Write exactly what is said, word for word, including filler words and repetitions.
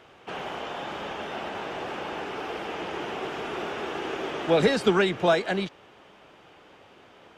Well, here's the replay, and he...